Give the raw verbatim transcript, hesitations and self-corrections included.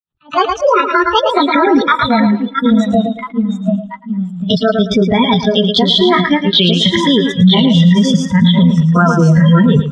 It will be too bad if Joshua Coventry succeeds in getting this establishment while we are away.